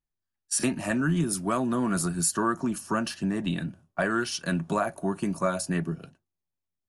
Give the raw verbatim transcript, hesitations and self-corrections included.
Saint-Henri is well known as a historically French-Canadian, Irish and Black working-class neighborhood.